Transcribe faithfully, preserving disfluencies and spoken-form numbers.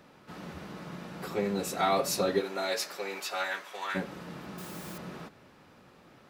clean this out so I get a nice clean tie-in point.